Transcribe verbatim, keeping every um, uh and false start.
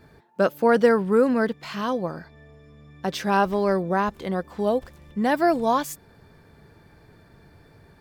but for their rumored power. A traveler wrapped in her cloak never lost